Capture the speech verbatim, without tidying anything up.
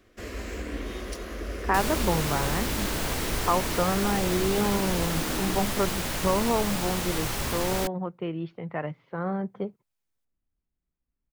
Cada bomba, né? Faltando aí um, um bom produtor, um bom diretor, um roteirista interessante.